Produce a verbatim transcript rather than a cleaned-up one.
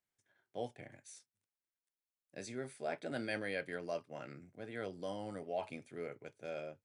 Both parents. As you reflect on the memory of your loved one, whether you're alone or walking through it with a